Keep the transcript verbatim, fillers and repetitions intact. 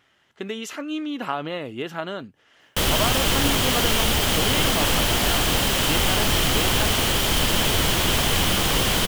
근데 이 상임위 다음에 예산은 법안의 상임위가 되는 경우에는 경우에는 맞아요. 예산은 예산